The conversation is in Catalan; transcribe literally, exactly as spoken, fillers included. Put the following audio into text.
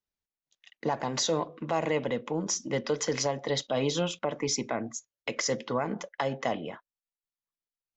La cançó va rebre punts de tots els altres països participants, exceptuant a Itàlia.